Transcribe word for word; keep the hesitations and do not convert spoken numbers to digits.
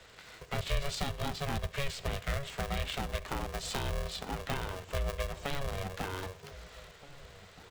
As Jesus said, blessed are the peacemakers, for they shall be called the sons of God. They will be the family of God.